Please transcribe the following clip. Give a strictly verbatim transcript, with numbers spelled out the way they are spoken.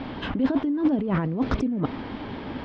بغض النظر عن وقت مميز.